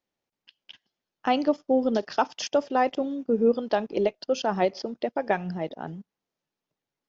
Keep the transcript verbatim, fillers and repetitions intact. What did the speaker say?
Eingefrorene Kraftstoffleitungen gehören dank elektrischer Heizung der Vergangenheit an.